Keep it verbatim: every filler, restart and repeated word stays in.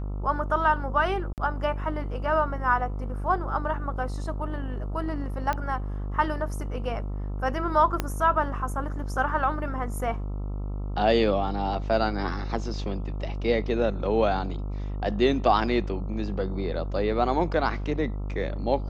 وقام مطلع الموبايل وقام جايب حل الاجابه من على التليفون، وقام راح مغششه كل كل اللي في اللجنه حلوا نفس الاجابه. فدي من المواقف الصعبه اللي حصلت لي بصراحه، العمر ما هنساها. ايوه انا فعلا حاسس وانت بتحكيها كده اللي هو يعني قد ايه انتوا عانيتوا بنسبه كبيره. طيب انا ممكن احكي لك موقف